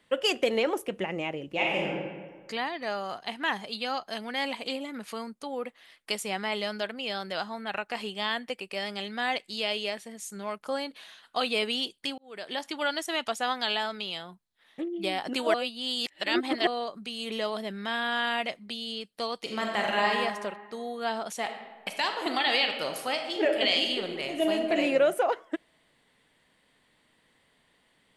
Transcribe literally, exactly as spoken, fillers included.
Creo que tenemos que planear el viaje. Claro, es más, y yo en una de las islas me fue a un tour que se llama El León Dormido, donde vas a una roca gigante que queda en el mar y ahí haces snorkeling. Oye, vi tiburones, los tiburones se me pasaban al lado mío. Ya, No, tiburón y género, vi lobos de mar, vi todo, ti- mantarrayas, tortugas, o sea, estábamos en mar abierto, fue pero increíble, eso no fue es increíble. peligroso.